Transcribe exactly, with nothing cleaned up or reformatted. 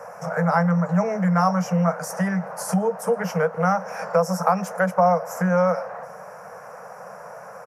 in einem jungen, dynamischen Stil zu, zugeschnitten, dass es ansprechbar für